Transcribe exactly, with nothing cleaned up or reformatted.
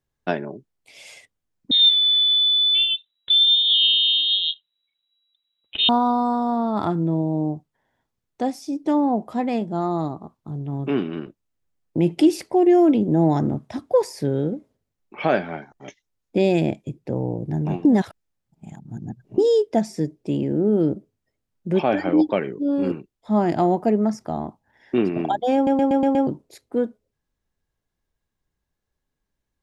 ないの？ああ、あの、私の彼が、あの、うんうん。メキシコ料理の、あの、タコスはいはいはい。で、えっと、なんだっけうん。な、まあなんかミータスっていう豚はいはい、わかるよ。う肉、ん。はい、あ、わかりますか？そう、あうんれを作っ